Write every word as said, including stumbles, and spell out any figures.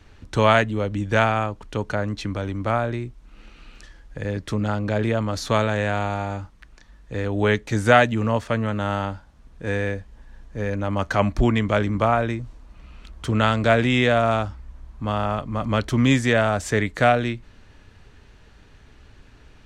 utoaji wa bidhaa kutoka nchi mbalimbali. E, tunaangalia masuala ya e, uwekezaji unaofanywa na e, e, na makampuni mbalimbali. Tunaangalia ma, ma, matumizi ya serikali